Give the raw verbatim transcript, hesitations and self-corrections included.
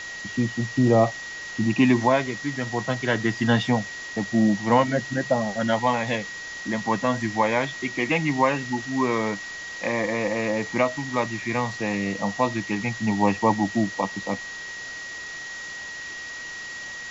sur ce prix-là. Je dis que le voyage est plus important que la destination. C'est pour vraiment mettre, mettre en, en avant eh, l'importance du voyage. Et quelqu'un qui voyage beaucoup euh, eh, eh, eh, fera toute la différence eh, en face de quelqu'un qui ne voyage pas beaucoup. Parce que ça